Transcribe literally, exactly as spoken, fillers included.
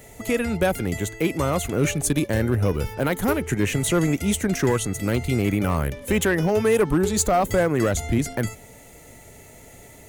Located in Bethany, just eight miles from Ocean City and Rehoboth. An iconic tradition serving the Eastern Shore since nineteen eighty-nine. Featuring homemade Abruzzi-style family recipes and